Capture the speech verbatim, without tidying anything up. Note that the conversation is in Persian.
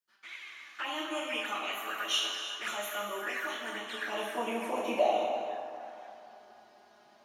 I am Rodrigo information. میخواستم رو بفهمم که کار فوری و فوتی دارم.